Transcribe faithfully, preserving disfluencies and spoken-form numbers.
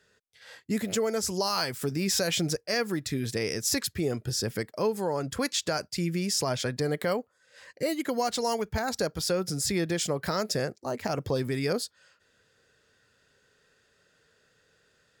You can join us live for these sessions every Tuesday at six p.m. Pacific over on twitch.tv slash Identico. And you can watch along with past episodes and see additional content like how to play videos